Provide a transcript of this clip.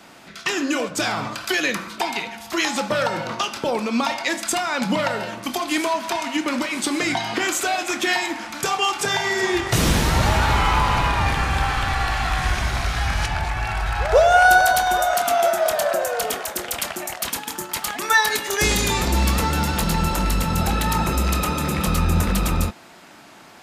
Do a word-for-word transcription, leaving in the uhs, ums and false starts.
In your town, feeling funky, free as a bird. Up on the mic, it's time word. The funky mofo you've been waiting to meet. Here stands the king, Double T. Merry Christmas.